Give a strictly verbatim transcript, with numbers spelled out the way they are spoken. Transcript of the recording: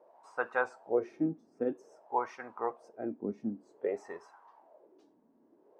such as quotient sets, quotient groups, and quotient spaces.